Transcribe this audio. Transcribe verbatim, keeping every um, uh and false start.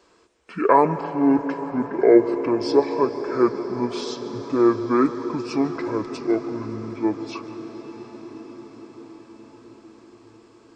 Die Antwort wird auf der Sachkenntnis der Weltgesundheitsorganisation